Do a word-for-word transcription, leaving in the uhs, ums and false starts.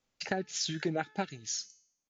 Züge nach Paris.